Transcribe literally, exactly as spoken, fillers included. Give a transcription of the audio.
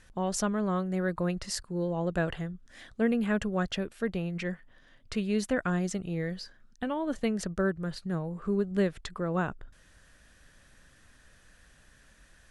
All summer long they were going to school all about him, learning how to watch out for danger, to use their eyes and ears, and all the things a bird must know who would live to grow up.